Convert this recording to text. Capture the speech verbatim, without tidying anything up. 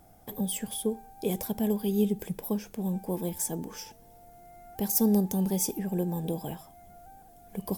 en sursaut et attrapa l'oreiller le plus proche pour en couvrir sa bouche. Personne n'entendrait ses hurlements d'horreur. Le corps